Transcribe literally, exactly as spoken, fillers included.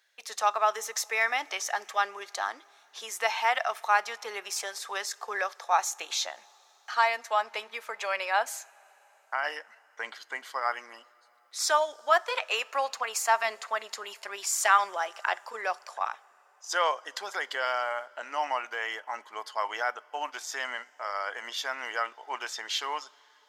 To talk about this experiment is Antoine Moulton. He's the head of Radio Télévision Suisse Couleur trois station. Hi Antoine, thank you for joining us. Hi, thanks, thanks for having me. So, what did April twenty-seventh, twenty twenty-three sound like at Couleur trois? So, it was like a, a normal day on Couleur trois. We had all the same uh, emission, we had all the same shows.